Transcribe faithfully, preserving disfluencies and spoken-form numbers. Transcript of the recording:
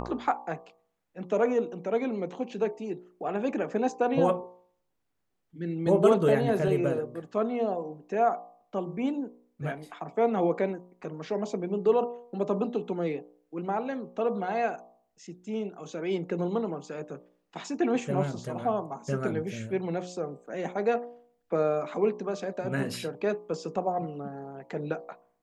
اطلب حقك. انت راجل انت راجل ما تاخدش ده كتير. وعلى فكره في ناس تانية هو من هو من دول برضه يعني تانية خلي زي بالك. بريطانيا وبتاع طالبين، يعني ماشي. حرفيا هو كان كان مشروع مثلا ب مية دولار، هم طالبين تلتمية، والمعلم طالب معايا ستين او سبعين كان المينيمم ساعتها. فحسيت ان مفيش منافسه تمام الصراحه، تمام ما حسيت ان تمام مفيش فيه تمام. منافسه في اي حاجه. فحاولت بقى ساعتها اقدم في ماشي. شركات، بس طبعا آه، كان لا